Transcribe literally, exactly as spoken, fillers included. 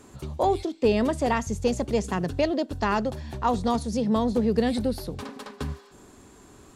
Outro tema será a assistência prestada pelo deputado aos nossos irmãos do Rio Grande do Sul.